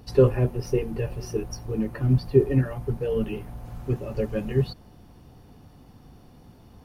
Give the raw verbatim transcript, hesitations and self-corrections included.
still have the same deficits when it comes to interoperability with other vendors?